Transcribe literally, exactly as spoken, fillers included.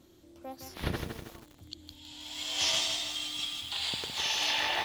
Press